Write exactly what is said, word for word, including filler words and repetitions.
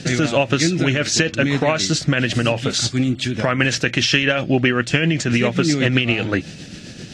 Minister's office, we have set a crisis management office. Prime Minister Kishida will be returning to the office immediately.